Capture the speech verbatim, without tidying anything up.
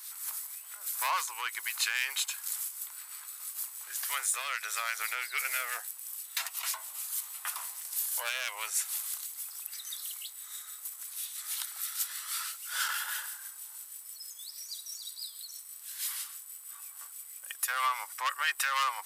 It's possible it could be changed. These twin starter designs are no good never. What I had was may tear one apart, may tear one